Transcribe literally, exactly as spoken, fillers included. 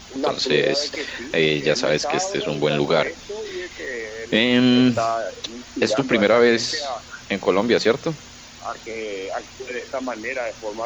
Entonces, eh, ya sabes que este es un buen lugar. Eh, es tu primera vez en Colombia, ¿cierto? A que actúe de esta manera, de forma